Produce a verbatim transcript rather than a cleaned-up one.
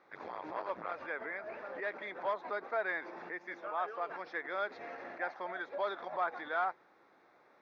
Com a nova praça de eventos, e aqui em Poços não é diferente. Esse espaço aconchegante que as famílias podem compartilhar